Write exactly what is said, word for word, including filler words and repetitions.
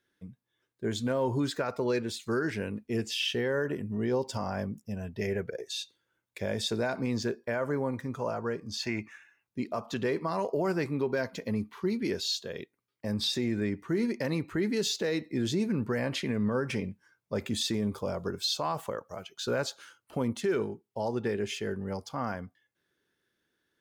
There's no who's got the latest version. It's shared in real time in a database. Okay, so that means that everyone can collaborate and see the up-to-date model, or they can go back to any previous state and see the pre- any previous state. There's even branching and merging like you see in collaborative software projects. So that's point two, all the data shared in real time.